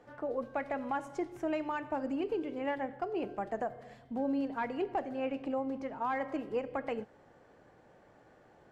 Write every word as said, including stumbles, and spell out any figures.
உட்பட்ட மஸ்ஜித் சுலைமான் பகுதியில் இன்று நிலநடுக்கம் ஏற்பட்டது. பூமியின் அடியில் பதினேழு கிலோமீட்டர் ஆழத்தில் ஏற்பட்ட